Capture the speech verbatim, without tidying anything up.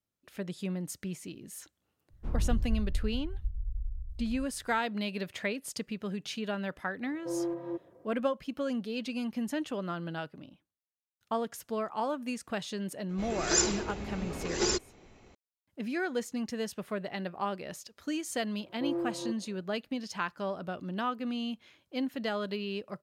for the human species? Or something in between? Do you ascribe negative traits to people who cheat on their partners? What about people engaging in consensual non-monogamy? I'll explore all of these questions and more in the upcoming series. If you're listening to this before the end of August, please send me any questions you would like me to tackle about monogamy, infidelity, or